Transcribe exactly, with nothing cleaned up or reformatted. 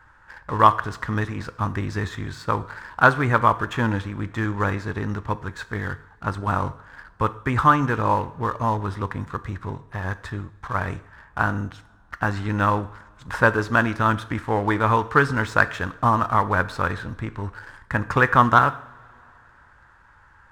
Oireachtas committees on these issues. So as we have opportunity, we do raise it in the public sphere as well. But behind it all, we're always looking for people uh, to pray. And as you know, I've said this many times before, we have a whole prisoner section on our website, and people can click on that